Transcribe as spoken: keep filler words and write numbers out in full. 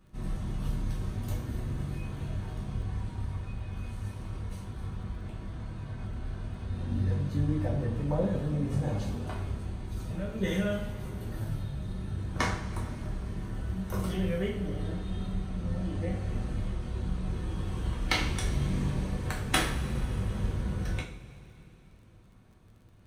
Chưa đi cảm nhận cái mới là nó như thế nào? Nó cũng vậy thôi. Chỉ là biết vậy thôi. Không có gì khác.